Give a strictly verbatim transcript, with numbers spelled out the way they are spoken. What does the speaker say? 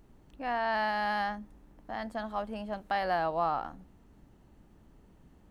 แกแฟนฉันเขาทิ้งฉันไปแล้วอ่ะ